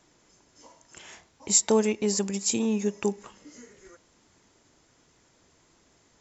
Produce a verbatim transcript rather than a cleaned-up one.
история изобретений ютуб